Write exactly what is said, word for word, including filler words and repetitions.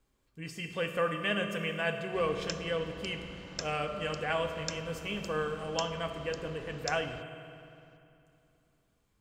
V C played thirty minutes. I mean, that duo should be able to keep uh, you know, Dallas maybe in this game for long enough to get them to hit value.